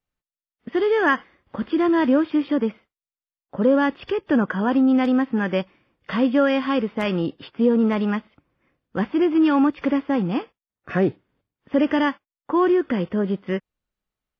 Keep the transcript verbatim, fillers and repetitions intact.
それでは、こちらが領収書です。これはチケットの代わりになりますので、会場へ入る際に必要になります。忘れずにお持ちくださいね。はい。それから、交流会当日、